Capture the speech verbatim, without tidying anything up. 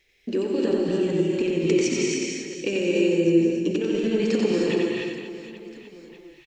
Yo también tienen tesis, eh, y creo que tienen esto como